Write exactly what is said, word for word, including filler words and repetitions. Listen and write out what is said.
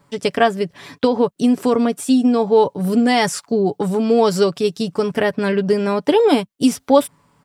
якраз від того інформаційного внеску в мозок, який конкретна людина отримує, і спосіб